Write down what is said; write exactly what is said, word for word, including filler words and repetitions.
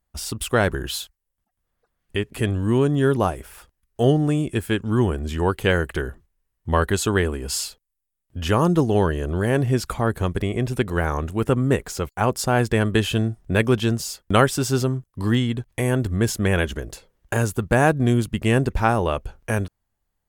subscribers. It can ruin your life only if it ruins your character. Marcus Aurelius. John DeLorean ran his car company into the ground with a mix of outsized ambition, negligence, narcissism, greed, and mismanagement. As the bad news began to pile up and